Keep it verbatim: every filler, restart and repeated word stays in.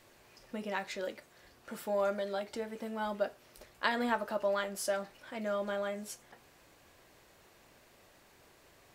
we can actually like perform and like do everything well, but I only have a couple lines, so I know all my lines.